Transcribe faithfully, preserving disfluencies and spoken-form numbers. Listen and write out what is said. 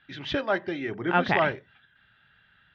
Some shit like that, yeah. But if okay. it's like,